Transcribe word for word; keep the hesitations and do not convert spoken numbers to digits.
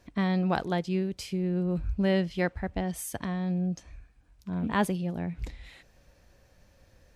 and what led you to live your purpose and um, as a healer?